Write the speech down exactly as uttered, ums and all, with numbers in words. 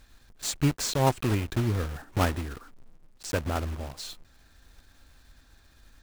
"Speak softly to her, my dear," said Madame Voss.